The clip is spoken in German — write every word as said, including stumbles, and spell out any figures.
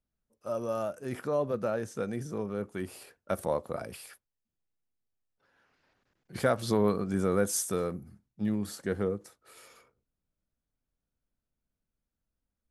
Aber ich glaube, da ist er nicht so wirklich erfolgreich. Ich habe so diese letzte News gehört.